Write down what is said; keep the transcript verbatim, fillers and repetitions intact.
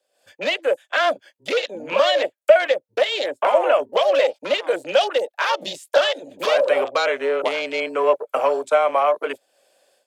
Nigga, I'm getting money, thirty bands on a Rolex. Niggas know that I be stunting. The thing about it is, you ain't even know up the whole time I already